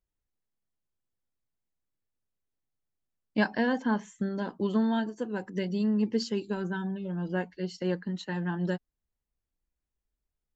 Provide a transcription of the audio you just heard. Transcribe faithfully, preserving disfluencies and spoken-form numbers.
Ya evet, aslında uzun vadede bak dediğin gibi şey gözlemliyorum, özellikle işte yakın çevremde.